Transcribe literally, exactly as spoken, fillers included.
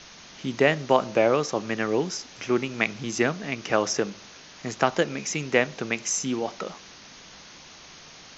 He then bought barrels of minerals, including magnesium and calcium, and started mixing them to make seawater.